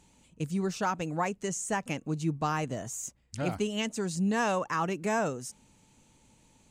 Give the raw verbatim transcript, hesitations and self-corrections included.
If you were shopping right this second, would you buy this? Huh. If the answer is no, out it goes.